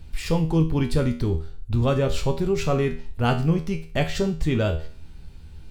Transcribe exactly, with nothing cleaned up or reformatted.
শঙ্কর পরিচালিত দুহাজার সতেরো সালের রাজনৈতিক অ্যাকশন থ্রিলার